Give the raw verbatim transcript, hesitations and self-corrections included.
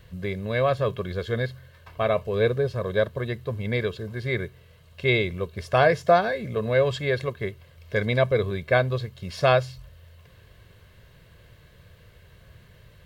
de nuevas autorizaciones para poder desarrollar proyectos mineros. Es decir, que lo que está, está, y lo nuevo sí es lo que termina perjudicándose quizás